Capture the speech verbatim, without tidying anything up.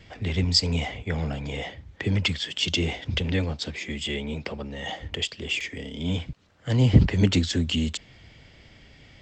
내림생에 용랑에 페미틱스 지대 됨된과 접수제 인 더번에 데스트레슈이 아니 페미틱스기